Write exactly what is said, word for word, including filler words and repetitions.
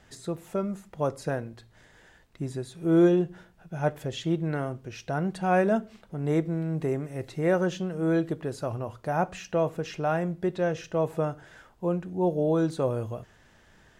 bis zu fünf Prozent. Dieses Öl hat verschiedene Bestandteile und neben dem ätherischen Öl gibt es auch noch Gerbstoffe, Schleimbitterstoffe und Ursolsäure.